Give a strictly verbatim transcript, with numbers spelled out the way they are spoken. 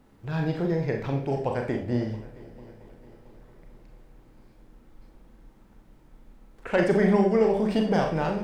หน้านี้เขายังเห็นทำตัวปกติดีใครจะไปรู้เลยว่าเขาคิดแบบนั้น